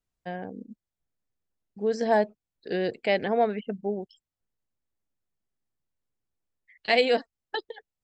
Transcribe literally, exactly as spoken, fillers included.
جوزها آه، كان هما ما بيحبوش. ايوه.